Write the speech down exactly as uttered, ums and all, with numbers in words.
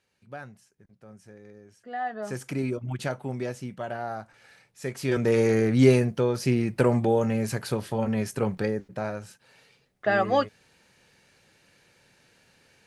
bands. Entonces se Claro. escribió mucha cumbia así para sección de vientos y trombones, saxofones, trompetas. Claro, eh,